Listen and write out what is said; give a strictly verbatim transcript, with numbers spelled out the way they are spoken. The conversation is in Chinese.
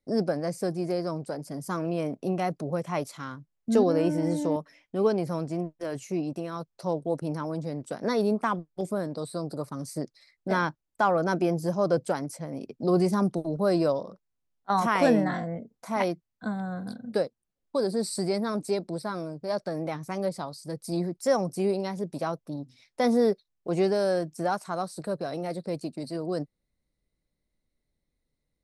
日本在设计这种转乘上面应该不会太差。就我的意思是说、嗯、如果你从金泽去一定要透过平常温泉转，那一定大部分人都是用这个方式，那到了那边之后的转乘逻辑上不会有太、哦、困难太嗯对，或者是时间上接不上要等两三个小时的机会，这种机会应该是比较低，但是我觉得只要查到时刻表应该就可以解决这个问题。